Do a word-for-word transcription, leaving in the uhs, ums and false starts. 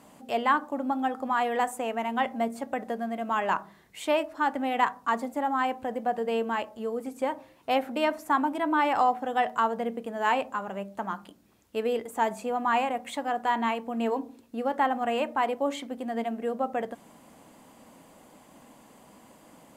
എല്ലാ കുടുംബങ്ങൾക്കുമായുള്ള സേവനങ്ങൾ മെച്ചപ്പെടുത്തുന്നതിനുമുള്ള ഷെയ്ഖ് ഫാത്തിമയുടെ അചഞ്ചലമായ പ്രതിബദ്ധതയുമായി യോജിച്ച് എഫ് ഡി എഫ് സമഗ്രമായ ഓഫറുകൾ അവതരിപ്പിക്കുന്നതായി അവർ വ്യക്തമാക്കി. ഇവയിൽ സജീവമായ രക്ഷകർത്താ നൈപുണ്യവും യുവതലമുറയെ പരിപോഷിപ്പിക്കുന്നതിനും രൂപപ്പെടുത്തും